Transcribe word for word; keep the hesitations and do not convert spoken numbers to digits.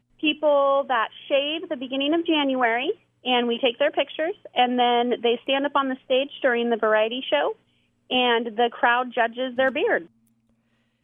people that shave the beginning of January, and we take their pictures, and then they stand up on the stage during the variety show, and the crowd judges their beard.